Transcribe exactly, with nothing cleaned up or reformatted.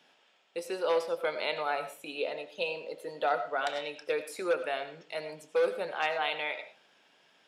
This is also from N Y C, and it came, it's in dark brown, and it, there are two of them, and it's both an eyeliner